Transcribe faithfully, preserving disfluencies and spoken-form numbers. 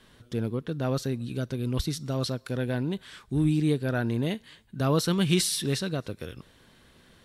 වෙනකොට දවසේ ගත නොසිස් දවසක් කරගන්නේ ඌ වීරිය කරන්නේ නැහැ. දවසම හිස් ලෙස ගත කරනවා.